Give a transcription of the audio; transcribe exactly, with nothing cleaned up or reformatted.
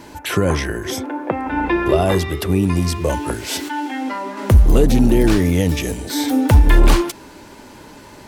treasures lies between these bumpers. Legendary engines,